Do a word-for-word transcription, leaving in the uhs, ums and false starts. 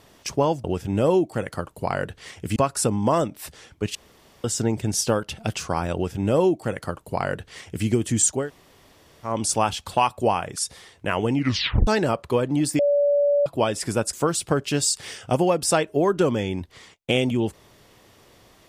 twelve with no credit card required. If you bucks a month, but listening can start a trial with no credit card required. If you go to square.com slash clockwise. Now, when you sign up, go ahead and use the clockwise because that's first purchase of a website or domain, and you will